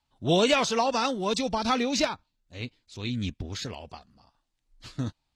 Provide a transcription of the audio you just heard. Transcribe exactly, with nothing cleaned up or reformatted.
我要是老板，我就把他留下。哎，所以你不是老板吗？哼。